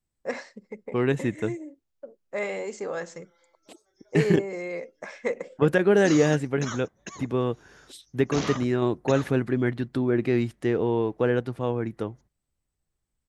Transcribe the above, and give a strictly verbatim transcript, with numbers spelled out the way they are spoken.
Pobrecito. Eh, y sí, vos decís. Eh, ¿Vos te acordarías así, por ejemplo, tipo de contenido, cuál fue el primer youtuber que viste o cuál era tu favorito?